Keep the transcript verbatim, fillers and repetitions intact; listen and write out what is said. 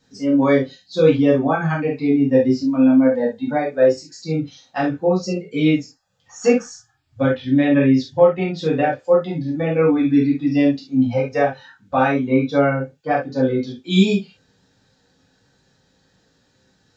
Same way, so here one hundred ten is the decimal number that divide by sixteen, and quotient is six but remainder is fourteen, so that fourteen remainder will be represented in hexa by letter capital letter E.